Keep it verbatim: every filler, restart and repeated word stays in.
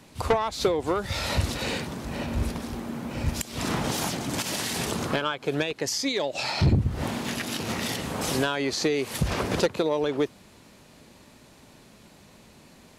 crossover, and I can make a seal. Now you see, particularly with